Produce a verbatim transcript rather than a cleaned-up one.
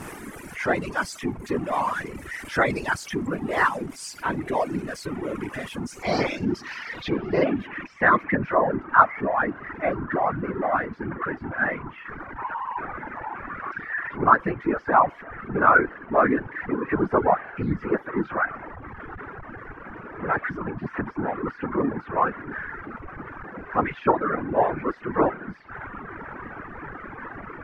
training us to deny, training us to renounce ungodliness and worldly passions, and to live self-controlled, upright, and godly lives in the present age. You might think to yourself, you know, Logan, it was a lot easier for Israel. You know, because I mean, just have this long list of rules, right? I mean, sure, there are a long list of rules,